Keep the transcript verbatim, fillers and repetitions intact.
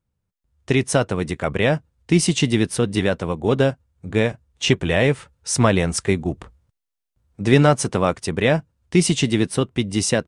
тридцатого декабря тысяча девятьсот девятого года Г. Чепляев, Смоленской губ. двенадцатого октября тысяча девятьсот пятьдесят